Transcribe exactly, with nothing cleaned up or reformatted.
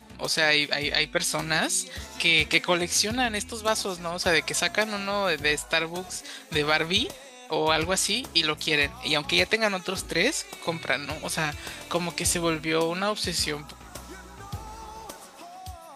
O sea, hay, hay, hay personas que, que coleccionan estos vasos, ¿no? O sea, de que sacan uno de, de Starbucks de Barbie o algo así y lo quieren. Y aunque ya tengan otros tres, compran, ¿no? O sea, como que se volvió una obsesión